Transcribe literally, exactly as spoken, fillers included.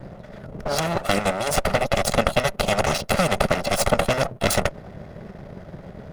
So eine miese Qualitätskontrolle käme durch keine Qualitätskontrolle.